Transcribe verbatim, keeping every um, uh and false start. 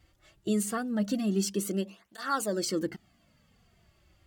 İnsan-makine ilişkisini daha az alışıldık